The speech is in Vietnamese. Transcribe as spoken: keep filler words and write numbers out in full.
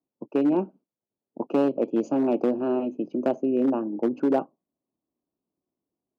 Ok nhé. Ok, vậy thì sang ngày thứ hai thì chúng ta sẽ đến làm gốm Chu Đậu.